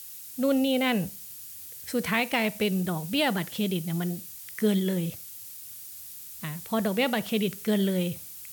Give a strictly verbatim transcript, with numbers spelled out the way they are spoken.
นู่นนี่นั่นสุดท้ายกลายเป็นดอกเบี้ยบัตรเครดิตเนี่ยมันเกินเลยอ่ะพอดอกเบี้ยบัตรเครดิตเกินเลย